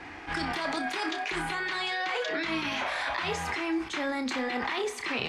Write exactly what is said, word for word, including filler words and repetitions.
Could double dip, cause I know you like me. Ice cream, chillin', chillin', ice cream.